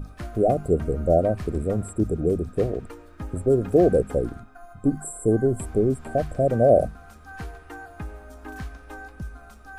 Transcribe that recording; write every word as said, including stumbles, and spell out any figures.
He ought to have been bought off but his own stupid weight of gold. His weight of gold, I tell you. Boots, saber, spurs, cocked hat and all.